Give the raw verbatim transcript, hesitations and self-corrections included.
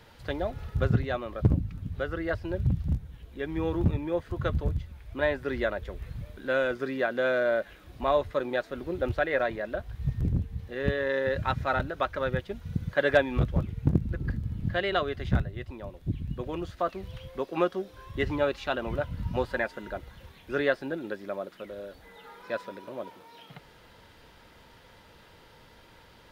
ስተኛው በዝርያ መምረጥ ነው በዝርያ ስንል የሚወሩ የሚወፍሩ ከብቶች ምን አይነት ዝርያ ናቸው ለዝርያ ለማወፈር የሚያስፈልጉን ለምሳሌ ራያ አለ አፋር አለ በአካባቢያችን ከደጋሚ መጥቷል ልክ ከሌላው የተሻለ የትኛው ነው በጎኑ ስፋቱ በቁመቱ የትኛው የተሻለ ነው ብለ መወሰን ያስፈልጋል ዝርያ ስንል እንደዚህ ለማለት ፈለ ሲያስፈልግ ነው ማለት ነው